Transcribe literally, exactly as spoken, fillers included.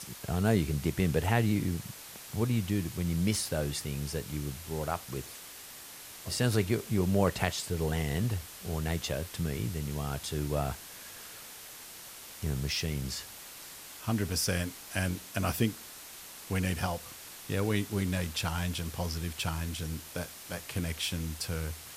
I know you can dip in, but how do you, what do you do when you miss those things that you were brought up with? It sounds like you're, you're more attached to the land or nature to me than you are to, uh, you know, machines. one hundred percent. And, and I think we need help. Yeah, we, we need change and positive change, and that, that connection to